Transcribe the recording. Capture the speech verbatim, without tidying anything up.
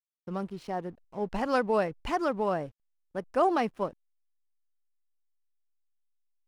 The monkey shouted, "Oh, peddler boy, peddler boy, let go my foot!"